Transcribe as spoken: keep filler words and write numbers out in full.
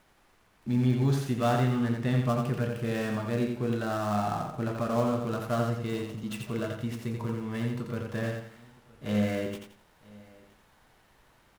I miei gusti variano nel tempo anche perché magari quella, quella parola, quella frase che ti dice quell'artista in quel momento per te è